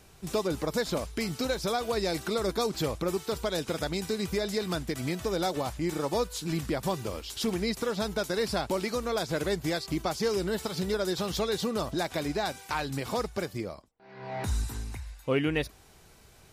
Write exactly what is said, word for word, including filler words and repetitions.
Todo el proceso, pinturas al agua y al cloro caucho, productos para el tratamiento inicial y el mantenimiento del agua y robots limpiafondos. Suministro Santa Teresa, Polígono Las Hervencias y Paseo de Nuestra Señora de Sonsoles uno. La calidad al mejor precio. Hoy lunes